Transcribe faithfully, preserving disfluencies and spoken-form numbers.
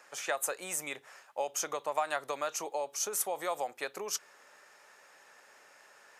Siace Izmir o przygotowaniach do meczu o przysłowiową pietruszkę.